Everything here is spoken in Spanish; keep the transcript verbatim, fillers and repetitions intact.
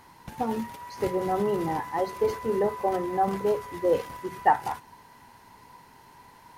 En Japón se denomina a este estilo con el nombre de "Izapa".